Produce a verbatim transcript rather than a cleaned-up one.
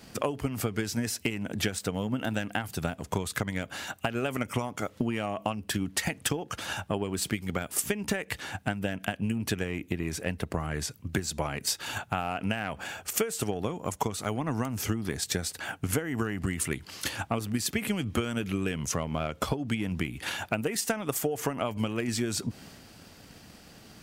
Open for business in just a moment, and then after that, of course, coming up at eleven o'clock, we are on to Tech Talk, uh, where we're speaking about fintech, and then at noon today, it is Enterprise BizBytes. Uh, now, first of all, though, of course, I want to run through this just very, very briefly. I was speaking with Bernard Lim from uh, Co B N B, and they stand at the forefront of Malaysia's